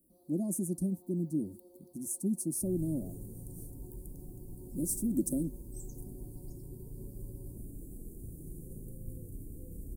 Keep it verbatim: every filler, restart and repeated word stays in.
What else is a tank gonna do? The streets are so narrow. That's true, the tank...